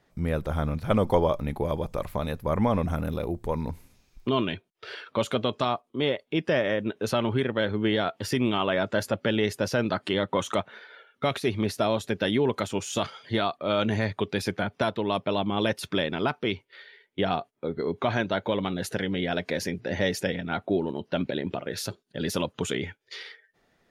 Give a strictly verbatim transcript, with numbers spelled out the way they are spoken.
mieltä hän on. Hän on kova niin kuin Avatar-fani, että varmaan on hänelle uponnut. No niin, koska tota, mie itse en saanut hirveän hyviä signaaleja tästä pelistä sen takia, koska kaksi ihmistä osti tämän julkaisussa ja ö, ne hehkutti sitä, että tämä tullaan pelaamaan Let's Playnä läpi. Ja kahden tai kolmannen streamin jälkeen heistä ei enää kuulunut tämän pelin parissa. Eli se loppui siihen.